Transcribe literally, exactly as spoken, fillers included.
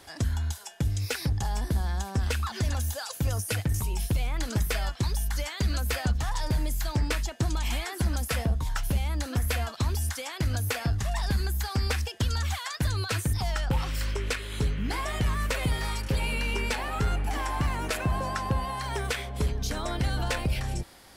Uh-huh. I play myself real sexy, fan of myself, I'm standing myself. I love me so much, I put my hands on myself. Fan of myself, I'm standing myself. I love me so much, can't keep my hands on myself. Man, I feel like Cleopatra, Joan of Arc.